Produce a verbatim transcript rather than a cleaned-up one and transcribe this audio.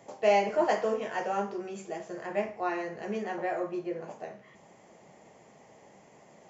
spend cause I told him I don't want to miss lesson I very 乖 one I mean I'm very obedient last time